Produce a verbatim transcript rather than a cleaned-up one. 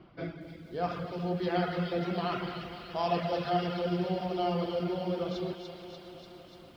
يخطب بها كل جمعة. قالت: وكانت تزورنا وتزور رسول